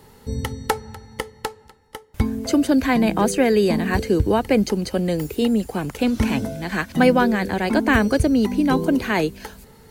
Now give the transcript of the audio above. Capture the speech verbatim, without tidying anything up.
ชุมชนไทยในออสเตรเลียนะคะถือว่าเป็นชุมชนหนึ่งที่มีความเข้มแข็งนะคะไม่ว่างานอะไรก็ตามก็จะมีพี่น้องคนไทย